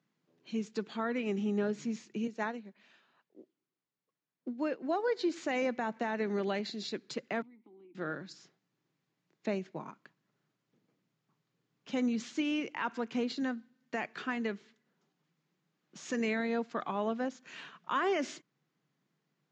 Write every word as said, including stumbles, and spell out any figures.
He's departing and he knows he's he's out of here. What, what would you say about that in relationship to every believer's faith walk? Can you see application of that kind of scenario for all of us? I